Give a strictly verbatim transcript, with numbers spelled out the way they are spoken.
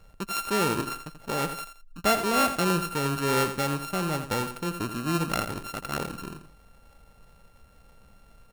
strange, of course, but not any stranger than some of those cases you read about in psychology.